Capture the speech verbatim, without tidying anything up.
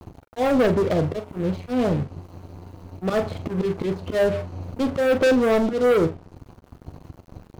already at the finish line. Much to his distress, the turtle won the race.